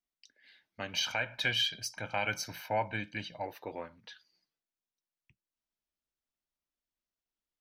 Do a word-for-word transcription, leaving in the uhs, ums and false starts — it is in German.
Mein Schreibtisch ist geradezu vorbildlich aufgeräumt.